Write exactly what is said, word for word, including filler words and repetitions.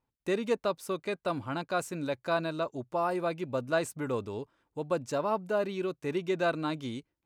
ತೆರಿಗೆ ತಪ್ಸೋಕೆ ತಮ್ ಹಣಕಾಸಿನ್ ಲೆಕ್ಕನೆಲ್ಲ ಉಪಾಯ್ವಾಗಿ ಬದ್ಲಾಯ್ಸ್ಬಿಡೋದು ಒಬ್ಬ ಜವಾಬ್ದಾರಿ ಇರೋ ತೆರಿಗೆದಾರ್ನಾಗಿ